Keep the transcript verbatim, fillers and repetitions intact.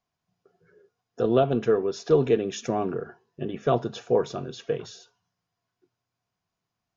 The Levanter was still getting stronger, and he felt its force on his face.